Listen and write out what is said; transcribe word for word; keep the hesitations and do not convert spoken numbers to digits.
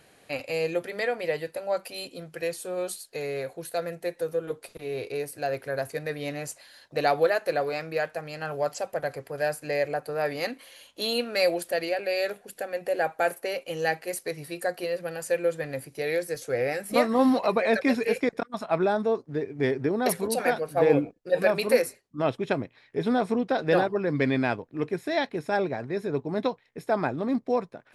Eh, eh, lo primero, mira, yo tengo aquí impresos eh, justamente todo lo que es la declaración de bienes de la abuela. Te la voy a enviar también al WhatsApp para que puedas leerla toda bien. Y me gustaría leer justamente la parte en la que especifica quiénes van a ser los beneficiarios de su No, herencia. no, mo- a ver, es que, es que Concretamente, estamos hablando de, de- de una escúchame, fruta por del, favor, ¿me una fruta, permites? no, escúchame, es una fruta del No. árbol envenenado. Lo que sea que salga de ese documento está mal, no me importa.